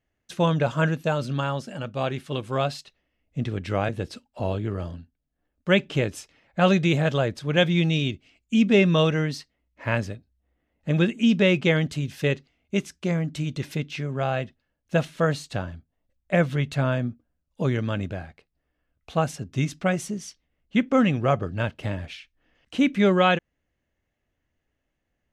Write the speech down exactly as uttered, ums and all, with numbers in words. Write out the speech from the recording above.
transformed one hundred thousand miles and a body full of rust into a drive that's all your own. Brake kits, L E D headlights, whatever you need, eBay Motors has it. And with eBay Guaranteed Fit, it's guaranteed to fit your ride the first time, every time, or your money back. Plus, at these prices, you're burning rubber, not cash. Keep your ride